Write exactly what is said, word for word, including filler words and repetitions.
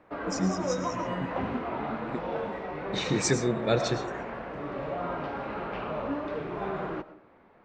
Sí, sí, sí, sí. Y ese fue un parche.